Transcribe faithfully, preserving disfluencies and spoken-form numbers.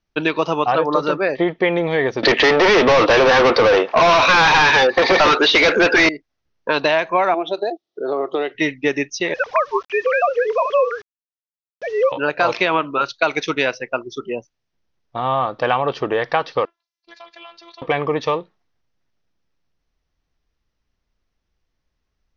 নিয়ে কথাবার্তা বলা যাবে? ট্রিট পেন্ডিং হয়ে গেছে, তুই ট্রিট দিবি? বল তাহলে দেখা করতে পারি। ও হ্যাঁ হ্যাঁ হ্যাঁ, তাহলে তো সেক্ষেত্রে তুই দেখা কর আমার সাথে, তোর ট্রিট দিয়ে দিচ্ছি। কালকে আমার কালকে ছুটি আছে, কালকে ছুটি আছে। হ্যাঁ তাহলে আমারও ছুটি। এক কাজ কর, কালকে লাঞ্চে প্ল্যান করি, চল।